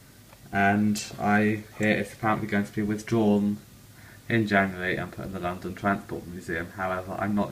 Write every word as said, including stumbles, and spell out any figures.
and I hear it's apparently going to be withdrawn in January and put in the London Transport Museum. However, I'm not